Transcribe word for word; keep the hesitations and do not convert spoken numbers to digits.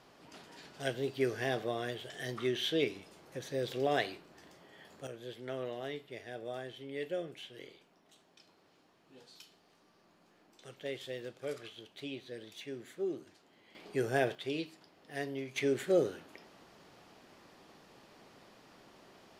I think you have eyes and you see if there's light. But if there's no light, you have eyes and you don't see. Yes. But they say the purpose of teeth are to chew food. You have teeth and you chew food.